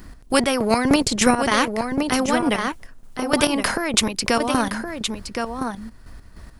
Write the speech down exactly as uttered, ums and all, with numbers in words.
Would they warn me to draw Would back? They warn me to I draw wonder. Back? I Would wonder. they encourage me to go Would on? Would they encourage me to go on?